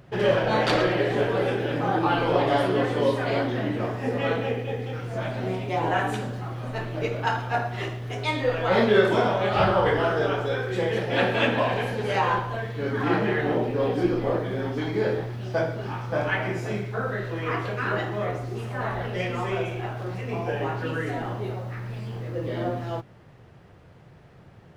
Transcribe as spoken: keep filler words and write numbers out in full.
Yeah, that's. And do it well. And do it well. I know we got that, that change of hand. Yeah. Because they'll do the work and it'll be good. I can see perfectly, except for the book. Can't see anything to read.